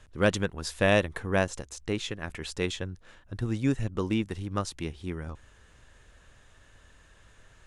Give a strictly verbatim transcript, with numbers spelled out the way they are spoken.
The regiment was fed and caressed at station after station until the youth had believed that he must be a hero.